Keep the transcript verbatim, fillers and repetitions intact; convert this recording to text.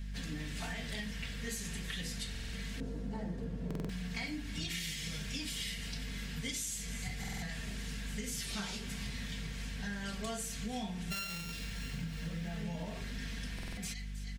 Unified, and this is the Christian. And if if this uh, this fight uh, was won by the war,